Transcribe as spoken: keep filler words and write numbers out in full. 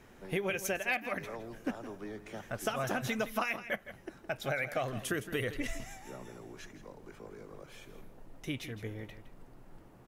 He would have said, Edward! Well, that'll be a captain. Stop why, touching the fire! That's why they call him Truth Beard. Drowning a whiskey bottle before he ever left shot. Teacher Beard.